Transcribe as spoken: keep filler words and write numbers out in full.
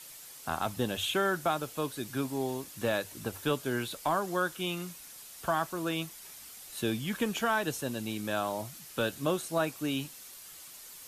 Uh, I've been assured by the folks at Google that the filters are working properly. So you can try to send an email, but most likely